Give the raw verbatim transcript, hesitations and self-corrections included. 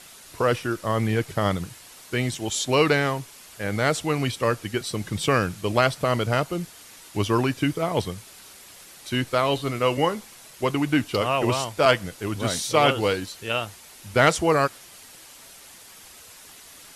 pressure on the economy. Things will slow down, and that's when we start to get some concern. The last time it happened was early two thousand. two thousand one, what did we do, Chuck? Oh, it was wow. stagnant. It was just right. sideways. Was. Yeah. That's what our